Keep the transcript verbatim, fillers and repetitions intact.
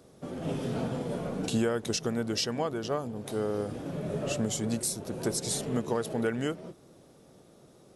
qu'il y a, que je connais de chez moi déjà. Donc euh, je me suis dit que c'était peut-être ce qui me correspondait le mieux.